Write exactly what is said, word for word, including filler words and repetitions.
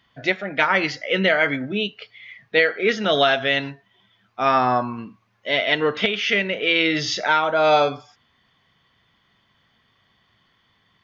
different guys in there every week. There is an eleven, um, and, and rotation is out of